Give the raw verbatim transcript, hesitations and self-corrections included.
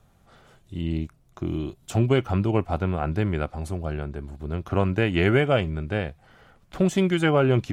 이 그 정부의 감독을 받으면 안 됩니다. 방송 관련된 부분은. 그런데 예외가 있는데 통신 규제 관련 기,